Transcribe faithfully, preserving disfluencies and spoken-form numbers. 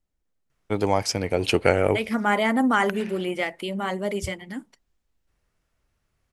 मेरे दिमाग से निकल चुका है अब। लाइक हमारे यहाँ ना मालवी बोली जाती है, मालवा रीजन है ना।